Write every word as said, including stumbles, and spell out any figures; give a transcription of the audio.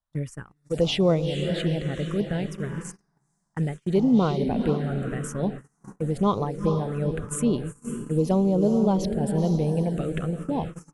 herself, with assuring him that she had had a good night's rest, and that she didn't mind about being on the vessel. It was not like being on the open sea. It was only a little less pleasant than being in a boat on the flats.